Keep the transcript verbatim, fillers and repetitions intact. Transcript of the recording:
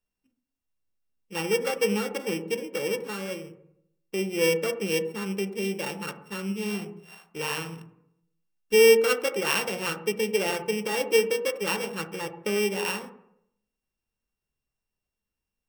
Mà lúc đó tôi mới có mười chín tuổi thôi. Tôi vừa tốt nghiệp xong, tôi thi đại học xong ha, là chưa có kết quả đại học, tôi thi đại học kinh tế chưa có kết quả đại học là tôi đã